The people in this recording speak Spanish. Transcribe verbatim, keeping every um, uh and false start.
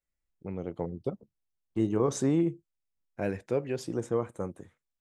¿No me recomiendo? Y yo sí, al stop, yo sí le sé bastante.